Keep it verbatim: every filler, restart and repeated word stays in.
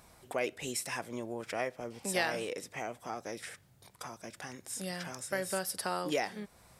Great piece to have in your wardrobe, I would say, yeah. is a pair of cargo cargo pants. Yeah, trousers. Very versatile. Yeah. Mm.